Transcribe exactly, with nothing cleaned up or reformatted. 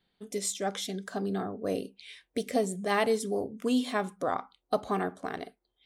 destruction coming our way, because that is what we have brought upon our planet.